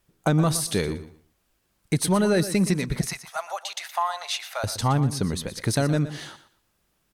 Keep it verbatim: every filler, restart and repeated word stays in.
I must do. It's, it's one, one of those things, isn't it? Because it's, and what do you define as your first time in some respects? Because I remember